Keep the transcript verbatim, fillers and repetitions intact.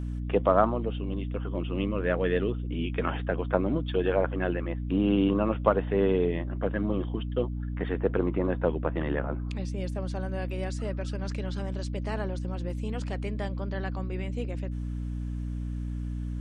que pagamos los suministros que consumimos de agua y de luz y que nos está costando mucho llegar a final de mes. Y no nos parece, nos parece muy injusto que se esté permitiendo esta ocupación ilegal. Sí, estamos hablando de aquellas eh, personas que no saben respetar a los demás vecinos, que atentan contra la convivencia y que